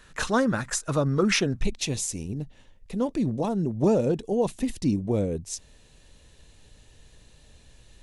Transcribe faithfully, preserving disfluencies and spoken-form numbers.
Climax of a motion picture scene cannot be one word or fifty words.